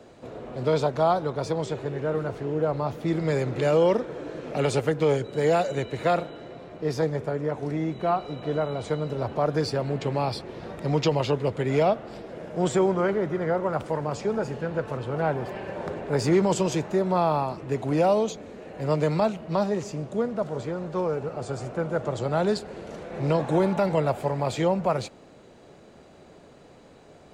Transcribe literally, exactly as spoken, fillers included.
Entonces acá lo que hacemos es generar una figura más firme de empleador a los efectos de despegar, despejar esa inestabilidad jurídica y que la relación entre las partes sea mucho más, de mucho mayor prosperidad. Un segundo eje que tiene que ver con la formación de asistentes personales. Recibimos un sistema de cuidados en donde más, más del cincuenta por ciento de los asistentes personales no cuentan con la formación para